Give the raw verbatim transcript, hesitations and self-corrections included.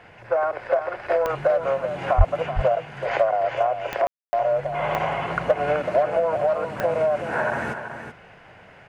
Ground seven four bedroom at top of the steps. Uh, not the top. Gonna need one more water can.